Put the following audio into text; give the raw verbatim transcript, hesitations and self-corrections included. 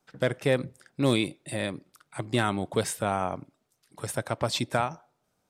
perché noi eh, abbiamo questa, questa capacità